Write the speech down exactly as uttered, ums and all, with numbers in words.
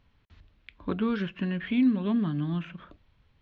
художественный фильм ломоносов